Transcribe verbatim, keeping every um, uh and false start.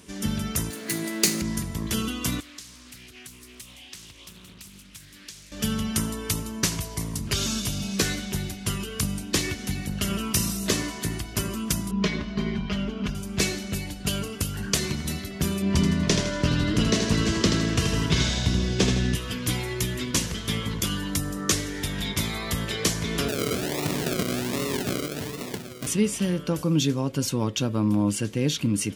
Svi se tokom života suočavamo sa teškim situacijama